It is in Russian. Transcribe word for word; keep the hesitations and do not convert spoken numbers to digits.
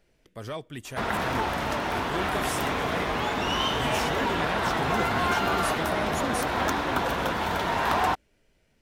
Пожал плечами. Только все говорят. Еще говорят, что мы вмешивались во французском.